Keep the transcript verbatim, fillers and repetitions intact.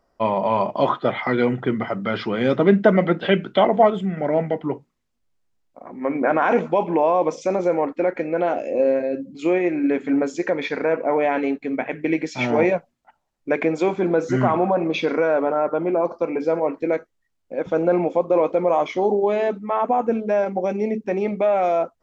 اه اه، اكتر حاجه ممكن بحبها شويه. طب انت ما بتحب تعرف واحد اسمه مروان بابلو؟ م- انا عارف بابلو اه، بس انا زي ما قلت لك ان انا آه، ذوقي اللي في المزيكا مش الراب قوي يعني، يمكن بحب ليجاسي اه. شويه. لكن ذوقي في المزيكا امم. عموما مش الراب، انا بميل اكتر لزي ما قلت لك، آه، فنان المفضل هو تامر عاشور، ومع بعض المغنيين التانيين بقى